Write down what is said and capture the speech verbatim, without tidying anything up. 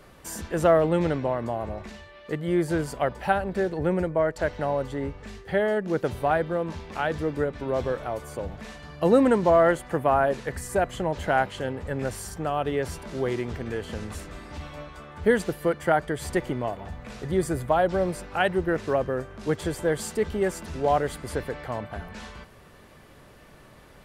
This is our aluminum bar model. It uses our patented aluminum bar technology paired with a Vibram HydroGrip rubber outsole. Aluminum bars provide exceptional traction in the snottiest wading conditions. Here's the Foot Tractor Sticky model. It uses Vibram's HydroGrip rubber, which is their stickiest water-specific compound.